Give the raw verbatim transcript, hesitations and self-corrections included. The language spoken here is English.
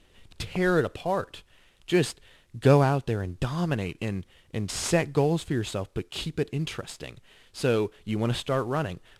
tear it apart. Just go out there and dominate and, and set goals for yourself, but keep it interesting. So you want to start running.